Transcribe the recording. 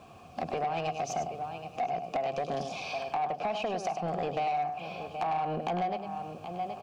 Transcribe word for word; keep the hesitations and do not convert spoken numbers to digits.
I'd be lying if I said that I, that I didn't. Uh, the pressure was definitely there, um, and then it, um, and then it